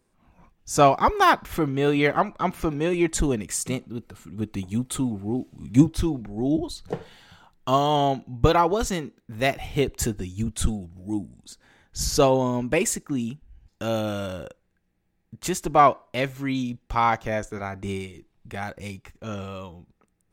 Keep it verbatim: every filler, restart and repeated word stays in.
So I'm not familiar. I'm I'm familiar to an extent with the with the YouTube rule, YouTube rules. Um, but I wasn't that hip to the YouTube rules. So um, basically, uh, just about every podcast that I did got a um